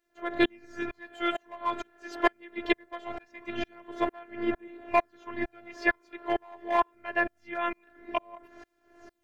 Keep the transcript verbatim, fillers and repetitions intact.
Je souhaite que les études soient rendues disponibles et québécois sont assez intelligents pour s'en faire une idée. Basé sur les données scientifiques qu'on va avoir, Madame Dionne